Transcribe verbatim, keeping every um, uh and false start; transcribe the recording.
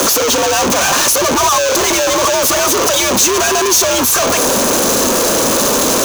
少数派があるから、そのパワーを取り入れるのもこのそれをするという重大なミッションに使って